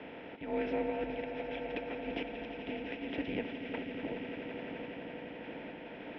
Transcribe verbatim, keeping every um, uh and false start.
Die Häuser waren hier. Den fehlte dir.